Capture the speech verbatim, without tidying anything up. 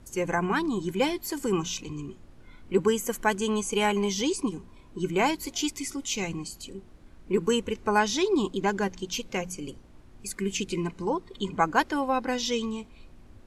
в романе являются вымышленными. Любые совпадения с реальной жизнью являются чистой случайностью. Любые предположения и догадки читателей – исключительно плод их богатого воображения